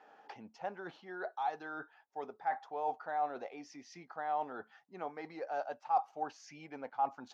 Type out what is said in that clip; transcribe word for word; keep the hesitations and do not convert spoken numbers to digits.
contender here, either for the Pac twelve crown or the A C C crown, or, you know, maybe a, a top four seed in the conference